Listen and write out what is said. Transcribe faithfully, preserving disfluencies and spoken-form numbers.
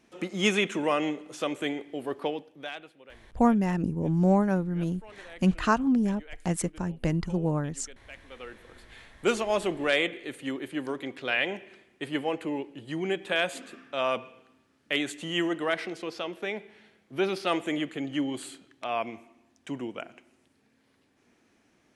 Be easy to run something over code. That is what I mean. Poor Mammy will mourn over me and cuddle me up as if I'd been to the wars. This is also great if you if you work in Clang. If you want to unit test uh, A S T regressions or something, this is something you can use um, to do that.